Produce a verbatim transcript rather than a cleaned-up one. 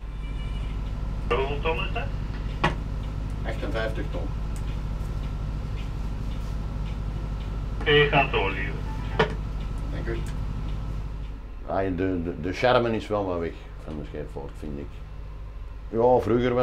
Hoeveel ton is dat? achtenvijftig ton. Oké, je gaat door, lieve. Dank u. Ah, de, de, de charme is wel maar weg van de scheepvaart, vind ik. Ja, vroeger was